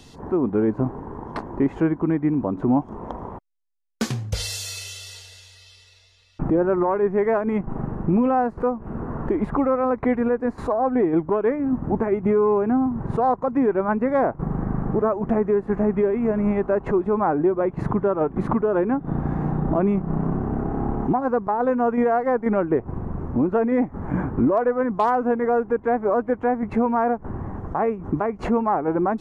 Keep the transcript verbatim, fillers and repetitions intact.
यस्तो हुँदो रहेछ त्यो स्टोरी कुनै दिन भन्छु म त्यहाँ लडेको थियो क्या अनि मुला जस्तो त्यो स्कुटरवाला केटीलाई चाहिँ सबले हेल्प गरे उठाइदियो होइन सब कति धेरै मान्छे क्या पुरा उठाइदियो उठाइदियो है अनि यता छेउछेउमा हालिदियो बाइक स्कुटरहरू स्कुटर होइन अनि मलाई त बालै नदिइरहेको क्या तिनीहरूले हुन्छ नि लडे पनि बाल छैन त्यो ट्राफिक अझ त्यो ट्राफिक छेउमा आएर भाइ बाइक छेउमा हालेर मान्छे